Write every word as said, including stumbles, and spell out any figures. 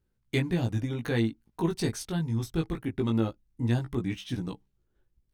എന്റെ അതിഥികൾക്കായി കുറച്ച് extra news paper കിട്ടുമെന്ന് ഞാൻ പ്രതീക്ഷിച്ചിരുന്നു.